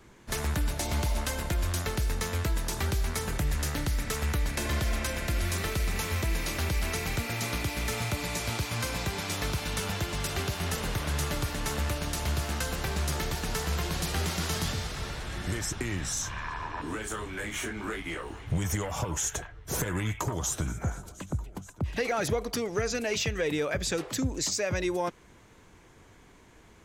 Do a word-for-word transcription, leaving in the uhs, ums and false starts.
This is Resonation Radio with your host, Ferry Corsten. Hey guys, welcome to Resonation Radio, episode two seventy-one.